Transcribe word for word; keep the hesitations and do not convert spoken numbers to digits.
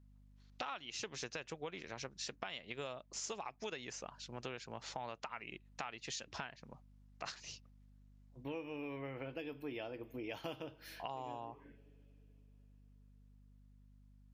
大理是不是在中国历史上是是扮演一个司法部的意思啊？什么都是什么放到大理，大理去审判什么大理？不不不不不不，那个不一样，那个不一样。哦。